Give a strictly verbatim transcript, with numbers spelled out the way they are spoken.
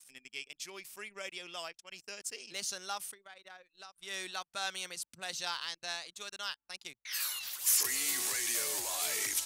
in the gig. Enjoy Free Radio Live twenty thirteen. Listen, love Free Radio, love you, love Birmingham. It's a pleasure, and uh, enjoy the night. Thank you. Free Radio Live.